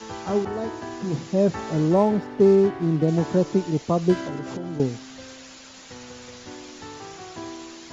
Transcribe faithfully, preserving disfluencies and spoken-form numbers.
I would like to have a long stay in Democratic Republic of the Congo.